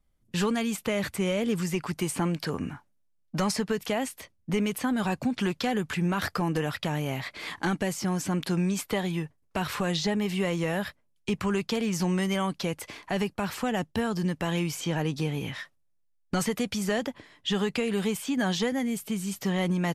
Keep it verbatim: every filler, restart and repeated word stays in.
Journaliste à R T L et vous écoutez Symptômes. Dans ce podcast, des médecins me racontent le cas le plus marquant de leur carrière. Un patient aux symptômes mystérieux, parfois jamais vu ailleurs, et pour lequel ils ont mené l'enquête, avec parfois la peur de ne pas réussir à les guérir. Dans cet épisode, je recueille le récit d'un jeune anesthésiste réanimateur